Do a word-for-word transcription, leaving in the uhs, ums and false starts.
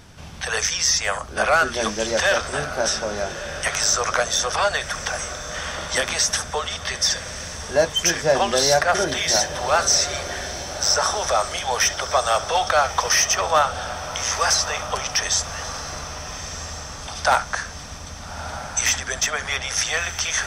telewizję, radio, internet, jak jest zorganizowany tutaj, jak jest w polityce. Czy Polska w tej sytuacji zachowa miłość do Pana Boga, Kościoła i własnej ojczyzny? Tak, jeśli będziemy mieli wielkich